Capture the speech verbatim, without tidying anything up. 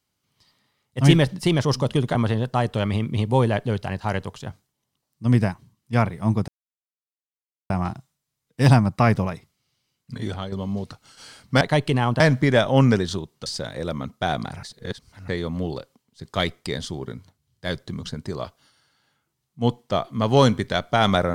Et no siinä, siinä mielessä uskon, että kyllä tämmöisiä taitoja, mihin, mihin voi löytää niitä harjoituksia. No mitä, Jari, onko tämä elämän taitolaji? Ihan ilman muuta. Mä Kaikki nämä on en pidä onnellisuutta tässä elämän päämäärässä. Se ei ole mulle se kaikkein suurin täyttymyksen tila. Mutta mä voin pitää päämäärän